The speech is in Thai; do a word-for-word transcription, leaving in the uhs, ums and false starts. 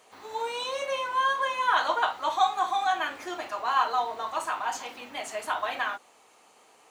อุ้ยดีมากเลยอ่ะแล้วแบบเราห้องเราห้องอันนั้นคือเหมือนกับว่าเราเราก็สามารถใช้ฟิตเนสใช้สระว่ายน้ำ